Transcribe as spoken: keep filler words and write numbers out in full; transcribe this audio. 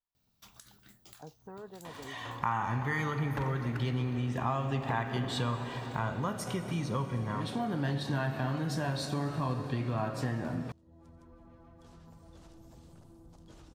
Uh, I'm very looking forward to getting these out of the package, so uh, let's get these open now. I just wanted to mention that I found this at a store called Big Lots, and um,